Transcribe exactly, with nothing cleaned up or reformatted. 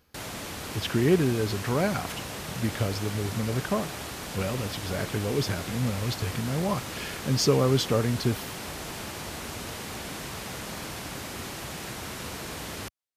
It's created as a draft because of the movement of the car. Well, that's exactly what was happening when I was taking my walk. And so I was starting to